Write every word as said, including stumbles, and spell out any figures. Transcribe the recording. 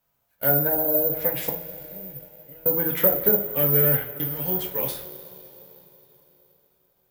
And uh, thanks for with the tractor. I'm gonna give him a horse cross.